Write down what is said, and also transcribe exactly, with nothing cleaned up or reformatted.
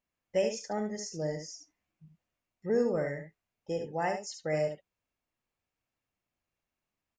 Based on this list, Brewer did widespread